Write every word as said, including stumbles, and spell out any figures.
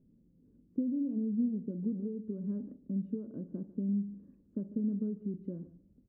Saving energy is a good way to help ensure a sustain, sustainable future.